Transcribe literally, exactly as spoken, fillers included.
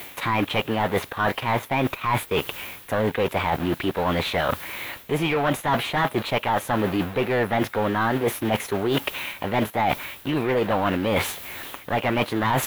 time checking out this podcast, fantastic. It's always great to have new people on the show. This is your one-stop shop to check out some of the bigger events going on this next week, events that you really don't want to miss. Like I mentioned last